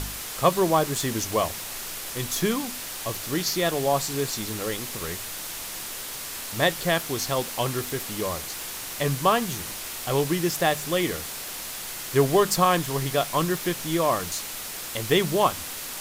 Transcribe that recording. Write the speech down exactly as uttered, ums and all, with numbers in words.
Cover wide receivers well. In two of three Seattle losses this season, they're eight and three, Metcalf was held under fifty yards. And mind you, I will read the stats later, there were times where he got under fifty yards, and they won.